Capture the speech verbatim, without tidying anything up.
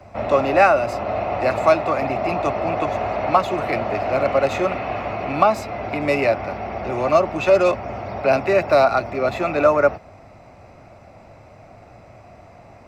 toneladas de asfalto en distintos puntos más urgentes, la reparación más inmediata. El gobernador Puyaro plantea esta activación de la obra